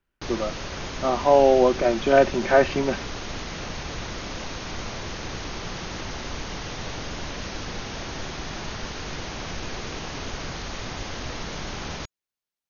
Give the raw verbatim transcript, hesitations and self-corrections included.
是吧？然后我感觉还挺开心的。